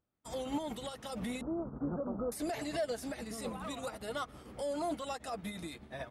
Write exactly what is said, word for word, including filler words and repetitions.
اون دو لا كابيلي. سمح لي لا لا سمح لي سي كبير واحد هنا اون دو لا كابيلي.